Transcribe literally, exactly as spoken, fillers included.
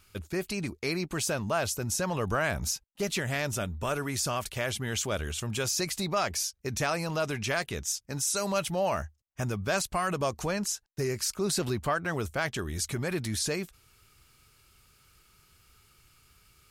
at fifty to eighty percent less than similar brands. Get your hands on buttery soft cashmere sweaters from just sixty bucks, Italian leather jackets, and so much more. And the best part about Quince, they exclusively partner with factories committed to safe,